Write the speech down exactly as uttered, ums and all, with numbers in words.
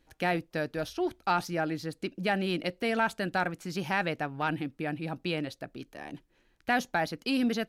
käyttäytyä suht asiallisesti ja niin, ettei lasten tarvitsisi hävetä vanhempiaan ihan pienestä pitäen. Täyspäiset ihmiset